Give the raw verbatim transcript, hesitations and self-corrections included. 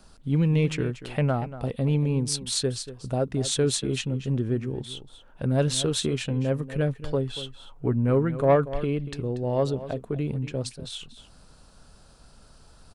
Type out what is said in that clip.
Human nature cannot by any means subsist without the association of individuals, and that association never could have place were no regard paid to the laws of equity and justice.